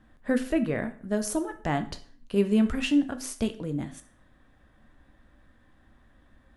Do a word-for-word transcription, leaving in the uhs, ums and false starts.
Her figure, though somewhat bent, gave the impression of stateliness.